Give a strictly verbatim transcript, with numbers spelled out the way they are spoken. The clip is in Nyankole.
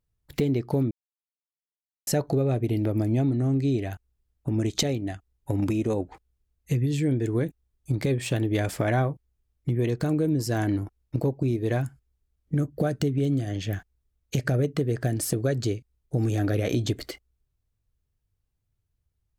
kutendeka omu baasa kuba babaire nibamanywa munonga omuri China omu bwire obu. Ebijumbirwe nk'ebishushani bya Faraho nibyoreka ngu emizaano nk'okwibira n'okukwata ebyenyanja ekaba etebekanisibwa gye omu ihanga rya Egypt.